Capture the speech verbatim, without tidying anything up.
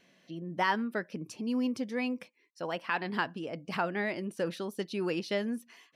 them for continuing to drink. So like how to not be a downer in social situations,